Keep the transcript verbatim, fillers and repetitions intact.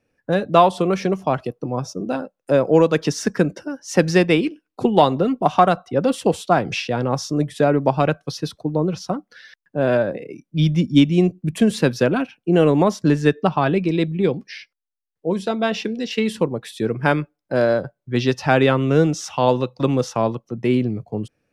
Ve daha sonra şunu fark ettim aslında. E, oradaki sıkıntı sebze değil, kullandığın baharat ya da sostaymış. Yani aslında güzel bir baharat ve sos kullanırsan e, yedi, yediğin bütün sebzeler inanılmaz lezzetli hale gelebiliyormuş. O yüzden ben şimdi şeyi sormak istiyorum. Hem e, vejeteryanlığın sağlıklı mı, sağlıklı değil mi konusu